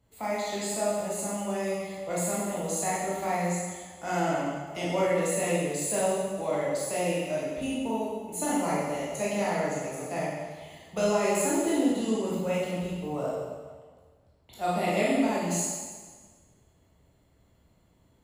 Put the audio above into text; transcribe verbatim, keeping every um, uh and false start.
yourself in some way, or something was sacrificed um, in order to save yourself or save other people, something like that. Take it however it is, okay? But like something to do with waking people up. Okay, everybody's